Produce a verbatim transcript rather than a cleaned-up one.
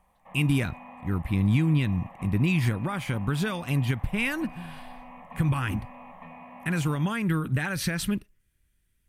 India, European Union, Indonesia, Russia, Brazil, and Japan combined. And as a reminder, that assessment